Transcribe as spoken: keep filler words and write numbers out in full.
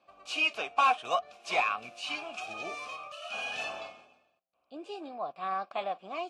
七嘴八舌讲清楚。迎接您我他，快乐平安